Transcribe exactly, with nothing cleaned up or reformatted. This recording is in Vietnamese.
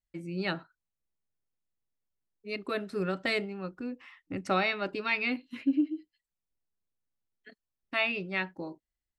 Cái gì nhỉ? Yên quên thử nó tên nhưng mà cứ chó em vào tim anh ấy. Hay nhạc của